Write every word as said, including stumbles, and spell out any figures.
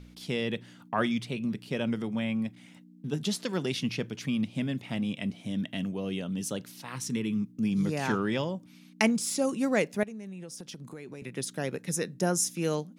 kid? Are you taking the kid under the wing? The, just the relationship between him and Penny and him and William is like fascinatingly mercurial. Yeah. And so you're right. Threading the needle is such a great way to describe it because it does feel